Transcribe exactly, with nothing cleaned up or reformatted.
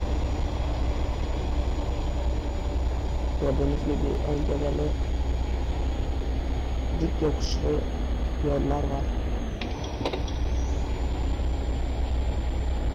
Gördüğünüz gibi engebeli dik yokuşlu yollar var.